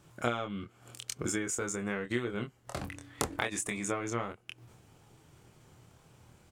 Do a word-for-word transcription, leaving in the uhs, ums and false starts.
Um, Isaiah says I never agree with him. I just think he's always wrong.